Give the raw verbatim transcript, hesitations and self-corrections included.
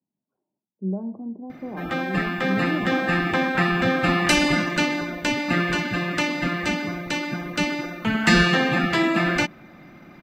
L'ho incontrato oggi.